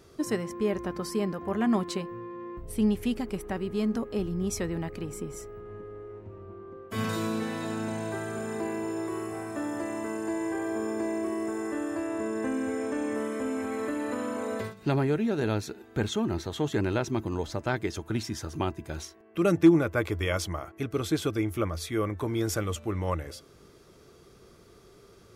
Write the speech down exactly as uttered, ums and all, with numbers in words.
Si se despierta tosiendo por la noche, significa que está viviendo el inicio de una crisis. La mayoría de las personas asocian el asma con los ataques o crisis asmáticas. Durante un ataque de asma, el proceso de inflamación comienza en los pulmones.